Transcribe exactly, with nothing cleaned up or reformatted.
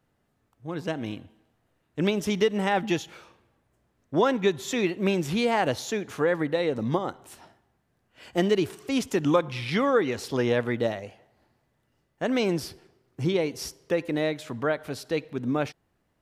What does that mean? It means he didn't have just one good suit. It means he had a suit for every day of the month. And that he feasted luxuriously every day. That means he ate steak and eggs for breakfast, steak with mushroom